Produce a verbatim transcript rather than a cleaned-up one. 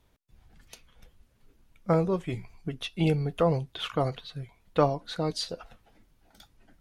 "I Love You", which Ian MacDonald described as a "dark sidestep".